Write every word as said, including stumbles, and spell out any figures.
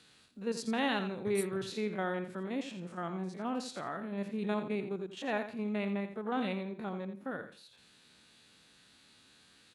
this man that we received our information from has got to start, and if he don't meet with a check, he may make the running and come in first.